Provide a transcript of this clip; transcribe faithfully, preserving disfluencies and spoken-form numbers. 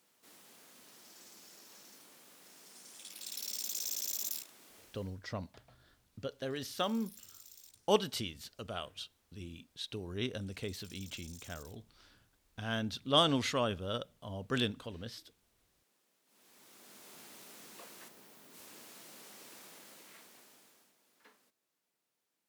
Donald Trump. But there is some oddities about the story and the case of E. Jean Carroll. And Lionel Shriver, our brilliant columnist,